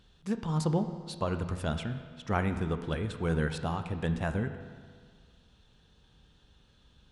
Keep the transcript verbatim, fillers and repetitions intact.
Is it possible? Sputtered the professor, striding to the place where their stock had been tethered.